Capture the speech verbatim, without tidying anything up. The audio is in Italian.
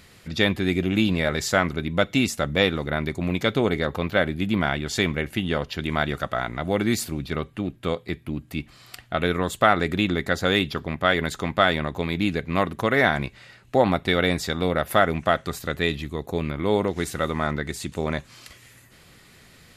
dirigente dei Grillini è Alessandro Di Battista, bello, grande comunicatore, che al contrario di Di Maio sembra il figlioccio di Mario Capanna, vuole distruggere tutto e tutti. Alle loro spalle Grillo e Casaleggio compaiono e scompaiono come i leader nordcoreani. Può Matteo Renzi allora fare un patto strategico con loro? Questa è la domanda che si pone